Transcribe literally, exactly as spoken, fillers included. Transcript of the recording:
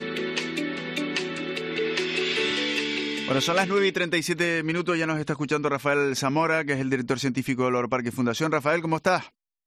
Bueno, son las nueve y treinta y siete minutos, ya nos está escuchando Rafael Zamora, que es el director científico del Loro Parque Fundación. Rafael, ¿cómo estás?